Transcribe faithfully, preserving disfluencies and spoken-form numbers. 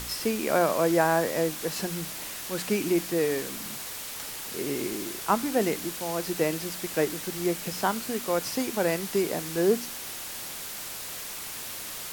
se, og, og jeg er, er sådan måske lidt øh, øh, ambivalent i forhold til dannelsesbegrebet, fordi jeg kan samtidig godt se, hvordan det er med